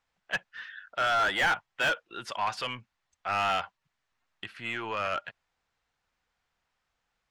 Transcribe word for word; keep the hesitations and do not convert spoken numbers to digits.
uh, yeah, that that's awesome. Uh, if you uh,